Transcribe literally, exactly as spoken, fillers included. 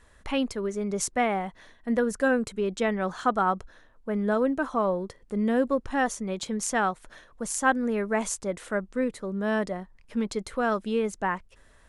Painter was in despair, and there was going to be a general hubbub, when lo and behold, the noble personage himself was suddenly arrested for a brutal murder committed twelve years back.